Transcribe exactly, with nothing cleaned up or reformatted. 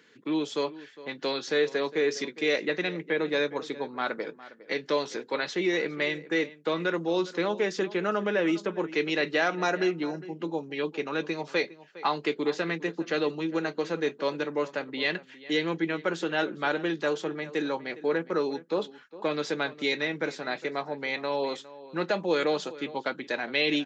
incluso. Entonces tengo que decir que ya tienen mis peros ya de por sí con Marvel. Entonces, con eso en mente, Thunderbolts, tengo que decir que no, no me la he visto porque mira, ya Marvel llegó a un punto conmigo que no le tengo fe, aunque curiosamente he escuchado muy buenas cosas de Thunderbolts también, y en mi opinión personal, Marvel da usualmente los mejores productos cuando se mantienen personajes más o menos no tan poderosos, tipo Capitán América,